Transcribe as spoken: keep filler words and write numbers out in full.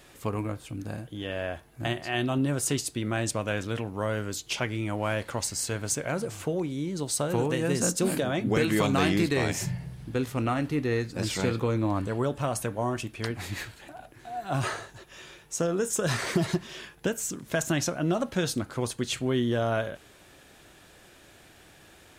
photographs from there. Yeah, and, and I never cease to be amazed by those little rovers chugging away across the surface. Was it four years or so? Four they're, years, they're still going. Well Built for ninety days. By. Built for ninety days that's and right. still going on. They're well past their warranty period. uh, so let's. Uh, that's fascinating. So another person, of course, which we. Uh,